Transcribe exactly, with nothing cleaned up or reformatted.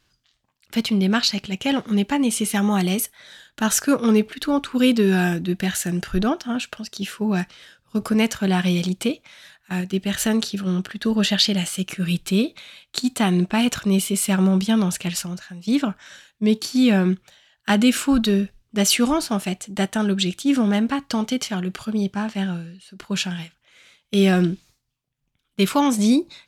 en fait une démarche avec laquelle on n'est pas nécessairement à l'aise parce qu'on est plutôt entouré de, euh, de personnes prudentes. Hein. Je pense qu'il faut euh, reconnaître la réalité. Euh, des personnes qui vont plutôt rechercher la sécurité, quitte à ne pas être nécessairement bien dans ce qu'elles sont en train de vivre, mais qui, euh, à défaut de, d'assurance en fait, d'atteindre l'objectif, vont même pas tenter de faire le premier pas vers euh, ce prochain rêve. Et euh, des fois on se dit